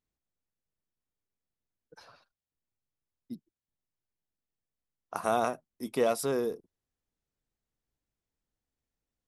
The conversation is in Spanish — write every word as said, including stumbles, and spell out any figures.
Y, ajá, y que hace,